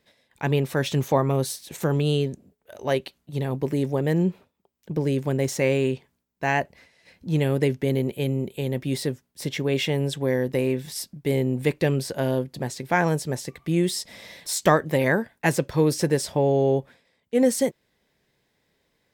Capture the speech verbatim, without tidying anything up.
I mean, first and foremost, for me, like, you know, believe women, believe when they say that, you know, they've been in, in, in abusive situations where they've been victims of domestic violence, domestic abuse. Start there, as opposed to this whole innocent.